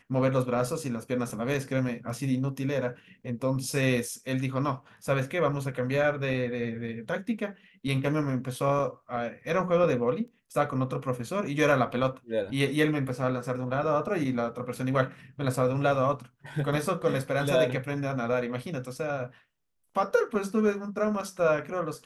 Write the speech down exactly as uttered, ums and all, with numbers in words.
mover los brazos y las piernas a la vez, créeme, así de inútil era. Entonces él dijo, no, ¿sabes qué? Vamos a cambiar de, de- de táctica. Y en cambio me empezó a... Era un juego de vóley, estaba con otro profesor y yo era la pelota. Ya. Y, y él me empezaba a lanzar de un lado a otro y la otra persona igual, me lanzaba de un lado a otro. Con eso, con la esperanza de que Claro. aprenda a nadar, imagínate, o sea, fatal, pues tuve un trauma hasta creo los